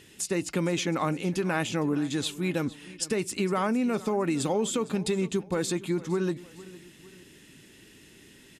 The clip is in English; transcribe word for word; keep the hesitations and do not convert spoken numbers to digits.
States Commission on International Religious Freedom states Iranian authorities also continue to persecute religious